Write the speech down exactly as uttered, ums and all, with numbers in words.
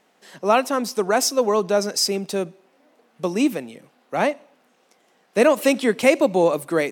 A lot of times the rest of the world doesn't seem to believe in you, right? They don't think you're capable of great